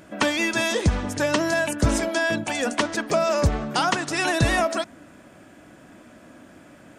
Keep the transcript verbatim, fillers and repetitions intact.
Baby, stainless cause you meant me untouchable. I've been chilling in your presence.